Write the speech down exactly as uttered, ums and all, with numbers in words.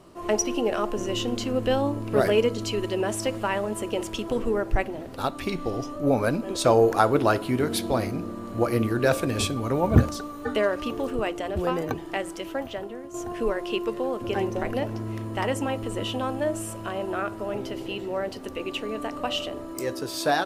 I'm speaking in opposition to a bill related right. to the domestic violence against people who are pregnant. Not people, woman. So I would like you to explain what, in your definition, what a woman is. There are people who identify women. as different genders who are capable of getting pregnant. That is my position on this. I am not going to feed more into the bigotry of that question. It's a sad